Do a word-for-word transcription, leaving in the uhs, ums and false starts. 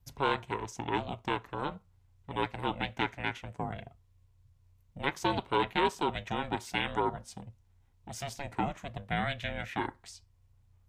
podcast at i love dot com, and I can help make that connection for you. Next on the podcast, I'll be joined by Sam Robertson, assistant coach with the Barrie Junior Sharks.